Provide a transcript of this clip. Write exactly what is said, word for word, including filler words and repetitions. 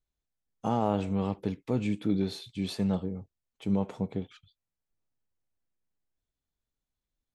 Ah, je me rappelle pas du tout de, ce- du scénario. Tu m'apprends quelque chose.